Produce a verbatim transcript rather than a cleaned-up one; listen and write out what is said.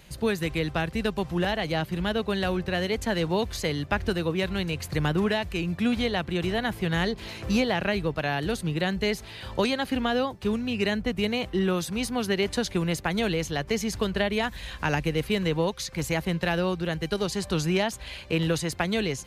Después de que el Partido Popular haya firmado con la ultraderecha de Vox el pacto de gobierno en Extremadura que incluye la prioridad nacional y el arraigo para los migrantes, hoy han afirmado que un migrante tiene los mismos derechos que un español. Es la tesis contraria a la que defiende Vox, que se ha centrado durante todos estos días en los españoles